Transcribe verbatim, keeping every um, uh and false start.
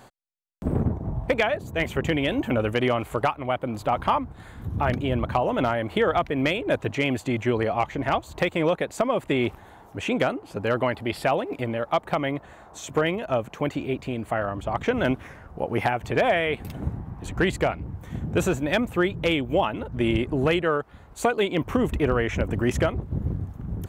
Hey guys, thanks for tuning in to another video on Forgotten Weapons dot com. I'm Ian McCollum and I am here up in Maine at the James D. Julia Auction House taking a look at some of the machine guns that they're going to be selling in their upcoming spring of twenty eighteen firearms auction. And what we have today is a grease gun. This is an M three A one, the later, slightly improved iteration of the grease gun.